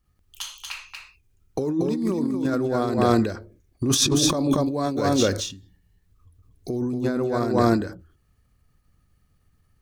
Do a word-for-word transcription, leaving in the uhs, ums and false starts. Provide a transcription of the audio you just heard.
Olulimi Olunyarwanda lusibuka mu ggwanga ki? Olunyarwanda